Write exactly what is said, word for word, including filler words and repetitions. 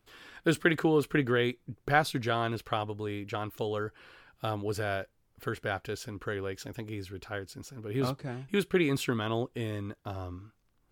it was pretty cool. It was pretty great. Pastor John is probably, John Fuller, um, was at First Baptist in Prairie Lakes. I think he's retired since then, but he was, okay. he was pretty instrumental in, um,